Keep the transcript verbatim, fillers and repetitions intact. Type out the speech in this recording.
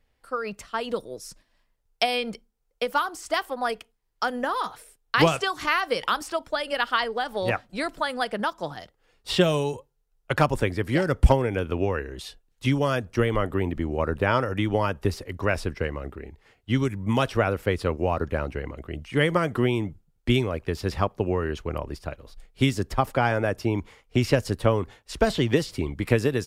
Curry titles. And if I'm Steph, I'm like, enough. I well, still have it. I'm still playing at a high level. Yeah. You're playing like a knucklehead. So a couple things. If you're yeah. an opponent of the Warriors, do you want Draymond Green to be watered down, or do you want this aggressive Draymond Green? You would much rather face a watered-down Draymond Green. Draymond Green being like this has helped the Warriors win all these titles. He's a tough guy on that team. He sets a tone, especially this team, because it is